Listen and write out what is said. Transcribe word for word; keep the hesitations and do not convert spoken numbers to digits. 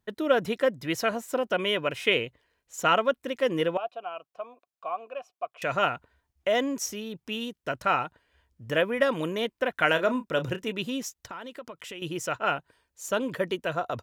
चतुरधिकद्विसहस्रतमे वर्षे सार्वत्रिकनिर्वाचनार्थं काङ्ग्रेस् पक्षः एन् C P तथा द्रविडमुन्नेत्रकळगम् प्रभृतिभिः स्थानिकपक्षैः सह सङ्घटितः अभवत्।